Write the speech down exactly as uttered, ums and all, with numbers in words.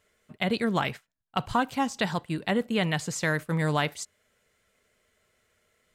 Edit Your Life, a podcast to help you edit the unnecessary from your life.